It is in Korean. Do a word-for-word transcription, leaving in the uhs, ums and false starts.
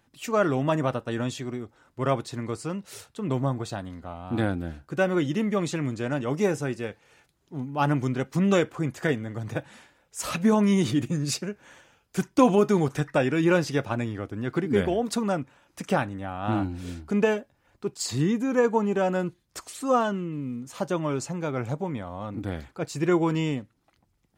휴가를 너무 많이 받았다 이런 식으로 몰아붙이는 것은 좀 너무한 것이 아닌가. 네네. 그다음에 그 일 인 병실 문제는 여기에서 이제 많은 분들의 분노의 포인트가 있는 건데 사병이 일 인실 듣도 보도 못했다 이런 이런 식의 반응이거든요. 그리고 네. 이거 엄청난 특혜 아니냐. 음, 음. 근데 또 지드래곤이라는 특수한 사정을 생각을 해보면, 네. 그러니까 지드래곤이